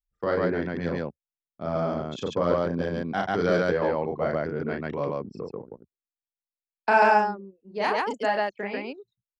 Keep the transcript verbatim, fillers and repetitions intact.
Friday night meal. Uh, so, but, and then after that, they all go back to the nightclub and so forth. Um, yeah, is that strange?